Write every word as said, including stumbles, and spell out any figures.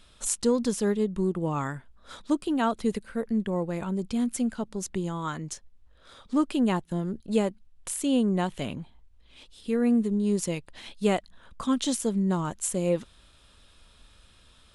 Still deserted boudoir, looking out through the curtained doorway on the dancing couples beyond. Looking at them, yet seeing nothing. Hearing the music, yet conscious of naught save